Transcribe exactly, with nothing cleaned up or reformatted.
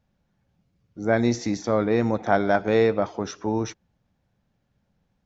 زنی سی ساله مطلقه و خوشپوش